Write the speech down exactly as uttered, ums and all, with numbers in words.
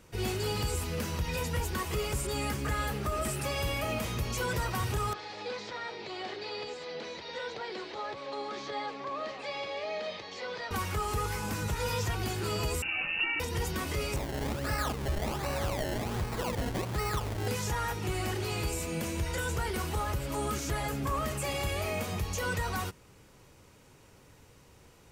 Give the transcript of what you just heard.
Ленись, лишь присмотрись, не пропусти чудо вокруг. Лишь обернись, дружба, любовь уже в пути. Чудо вокруг, лишь оглянись, лишь присмотрись. Лишь обернись, дружба, любовь уже в пути. Чудо вокруг.